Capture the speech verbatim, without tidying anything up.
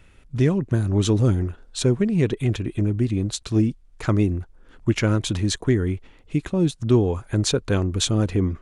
The old man was alone, so when he had entered in obedience to the "come in," which answered his query, he closed the door and sat down beside him.